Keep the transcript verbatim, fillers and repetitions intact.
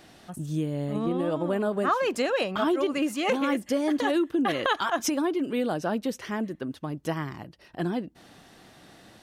Yeah, oh. you know, when I went... How are they doing after I all these years? Well, I daren't open it. I, see, I didn't realise. I just handed them to my dad, and I...